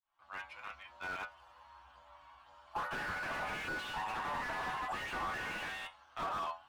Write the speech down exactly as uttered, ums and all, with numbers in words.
Bridge, I don't need that. Uh-oh.